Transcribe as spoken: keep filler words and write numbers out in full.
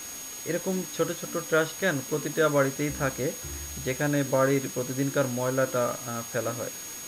এরকম ছোট ছোট ট্রাশ ক্যান প্রতিটা বাড়িতেই থাকে, যেখানে বাড়ির প্রতিদিনকার ময়লাটা ফেলা হয়।